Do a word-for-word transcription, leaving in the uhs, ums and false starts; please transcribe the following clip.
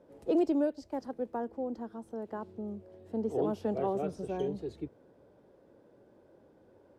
Irgendwie die Möglichkeit hat mit Balkon, Terrasse, Garten, finde ich es immer schön, draußen zu sein. Es gibt